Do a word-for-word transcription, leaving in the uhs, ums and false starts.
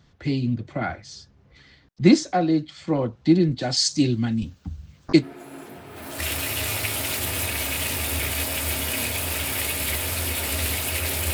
paying the price. This alleged fraud didn't just steal money. It